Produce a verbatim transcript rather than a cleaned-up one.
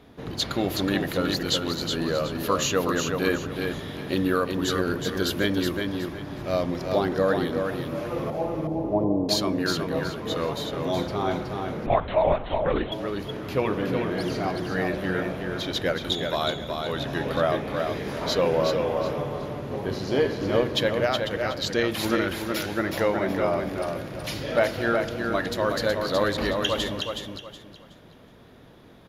It's cool for me because this was the uh, first show we ever did in Europe. Was here at this venue um, with Blind Guardian some years ago. So it's a long time. Really, really killer venue. It sounds great in here. It's just got a cool vibe. Always a good crowd. So. Uh, This is it, you know, check it out, check out the stage. We're gonna, we're gonna, we're gonna go and uh, back here, back here, my guitar tech, because I always get questions.